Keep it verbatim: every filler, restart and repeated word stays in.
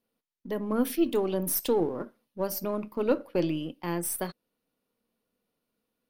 The Murphy Dolan store was known colloquially as the